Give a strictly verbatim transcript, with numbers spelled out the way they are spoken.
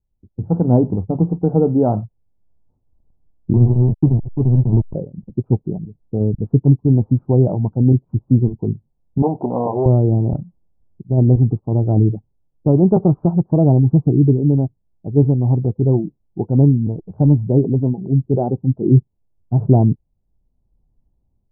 مش فاكر نهايته، بس انا كنت شفت الحتت دي يعني. وفي يعني اكيد شفت يعني، بس بس انت ممكن نسيه شويه او ما كملتش في السيزون كله. ممكن اه. فهو يعني ده لازم تتفرج عليه ده. طيب انت ترشح لي اتفرج على مسلسل ايه، بما ان انا اجازه النهارده كده و... وكمان خمس دقايق لازم اقوم كده، عارف انت ايه، اخلع.